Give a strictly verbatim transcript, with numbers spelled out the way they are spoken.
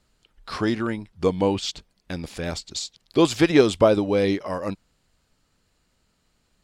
cratering the most and the fastest. Those videos, by the way, are un-